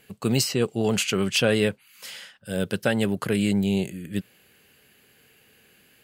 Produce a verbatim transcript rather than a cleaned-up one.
Комісія ООН, що вивчає питання в Україні від